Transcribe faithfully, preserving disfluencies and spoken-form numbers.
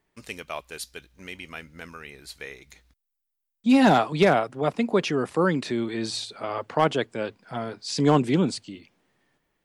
something about this, but maybe my memory is vague. Yeah, yeah. Well, I think what you're referring to is a project that uh, Semyon Wilinski